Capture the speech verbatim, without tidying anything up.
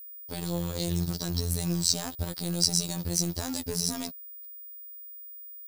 pero eh, lo importante es denunciar para que no se sigan presentando y precisamente